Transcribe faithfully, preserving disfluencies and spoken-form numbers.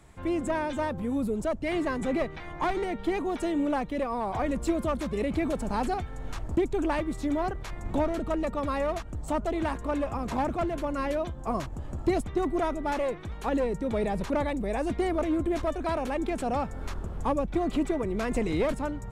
P जहाँ जहाँ views हुन्छ त्यही जान्छ के अहिले के को चाहिँ मुला के अरे अँ अहिले च्याउ चर्चो धेरै के को छ थाहा छ टिकटक लाइभ स्ट्रिमर करोड कसले कमायो सत्तरी लाख कसले घर कसले बनायो अँ त्यस त्यो कुराको बारे अहिले त्यो भइरहेछ कुराकानी भइरहेछ त्यही भएर युट्युब पत्रकारहरूलाई के छ र अब त्यो खिच्यो भने मान्छेले हेर्छन्